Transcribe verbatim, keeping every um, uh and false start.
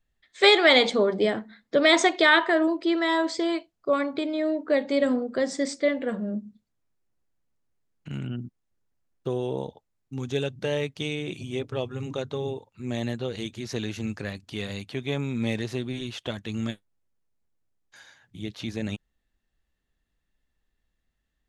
फिर मैंने छोड़ दिया। तो मैं ऐसा क्या करूं कि मैं उसे कंटिन्यू करती रहूं, कंसिस्टेंट रहूं? हम्म, तो मुझे लगता है कि ये प्रॉब्लम का तो मैंने तो एक ही सलूशन क्रैक किया है, क्योंकि मेरे से भी स्टार्टिंग में ये चीज़ें नहीं।